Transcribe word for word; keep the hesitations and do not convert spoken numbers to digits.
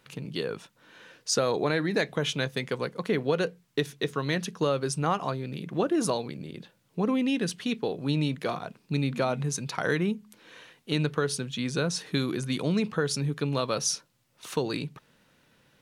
can give. So when I read that question, I think of like, okay, what if, if romantic love is not all you need? What is all we need? What do we need as people? We need God. We need God in his entirety, in the person of Jesus, who is the only person who can love us fully.